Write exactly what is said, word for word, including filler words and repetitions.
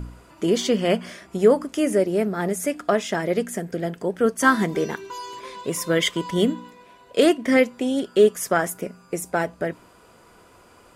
उद्देश्य है योग के जरिए मानसिक और शारीरिक संतुलन को प्रोत्साहन देना। इस वर्ष की थीम एक धरती एक स्वास्थ्य इस बात पर